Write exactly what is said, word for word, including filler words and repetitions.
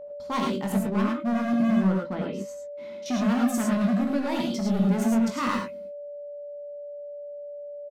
plight as a black woman in the workplace. She wanted someone who could relate to the invisible attack